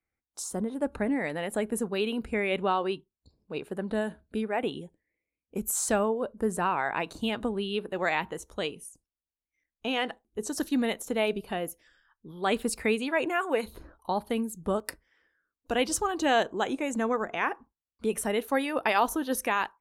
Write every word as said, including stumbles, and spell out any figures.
send it to the printer. And then it's like this waiting period while we wait for them to be ready. It's so bizarre. I can't believe that we're at this place. And it's just a few minutes today because life is crazy right now with all things book. But I just wanted to let you guys know where we're at. Be excited for you. I also just got